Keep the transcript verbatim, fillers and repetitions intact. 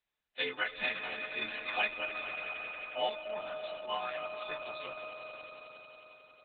A rectangle is cyclic. All corners lie on the same circle.